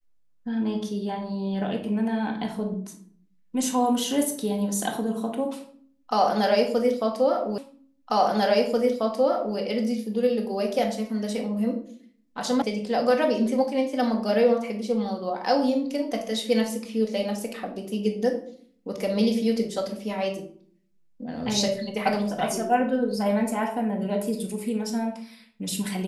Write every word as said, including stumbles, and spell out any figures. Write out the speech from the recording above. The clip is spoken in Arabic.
فهماكي، يعني رأيك ان انا اخد، مش هو مش ريسك يعني، بس اخد الخطوة. اه انا رايي خدي الخطوه و... اه انا رايي خدي الخطوه وارضي الفضول اللي جواكي. انا شايفه ان ده شيء مهم عشان ما تديك. لا جربي انت، ممكن انت لما تجربي ما تحبيش الموضوع، او يمكن تكتشفي نفسك فيه وتلاقي نفسك حبيتيه جدا وتكملي فيه وتبقي شاطره فيه عادي. انا مش ايوه، شايفه ان دي حاجه اكيد. اصل مستحيله. برضو زي ما انت عارفة ان دلوقتي ظروفي مثلا مش مخليني